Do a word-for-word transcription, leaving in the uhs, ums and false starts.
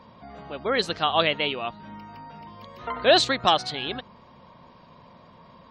Wait, where is the car? Okay, there you are. First Street Pass team.